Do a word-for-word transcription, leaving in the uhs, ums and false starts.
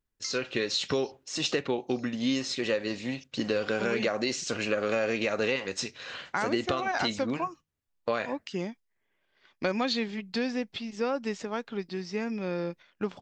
C'est sûr que si, pas, si j'étais pour oublier ce que j'avais vu puis de Oui. re-regarder, c'est sûr que je le re-regarderais, mais tu sais, ça Ah oui, c'est dépend de vrai, à tes ce goûts, là. point? Ouais. Ok. Ben, moi, j'ai vu deux épisodes et c'est vrai que le deuxième, euh, le